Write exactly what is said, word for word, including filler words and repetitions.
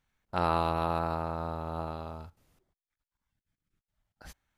あ